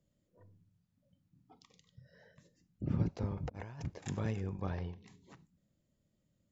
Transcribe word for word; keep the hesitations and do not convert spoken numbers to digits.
Фотоаппарат баю-бай.